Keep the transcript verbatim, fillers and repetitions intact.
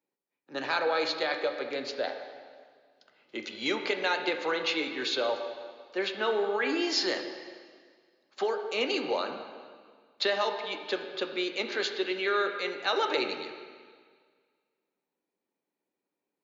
And then how do I stack up against that? If you cannot differentiate yourself, there's no reason for anyone to help you, to, to be interested in your, in elevating you.